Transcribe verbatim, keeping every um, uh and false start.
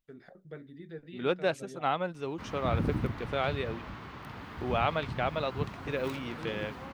في الحقبه الجديده دي الواد انت ده اساسا ضيعت. عمل ذا ووتشر على فكره بكفاءه عاليه قوي. هو عمل عمل ادوار كتيره قوي في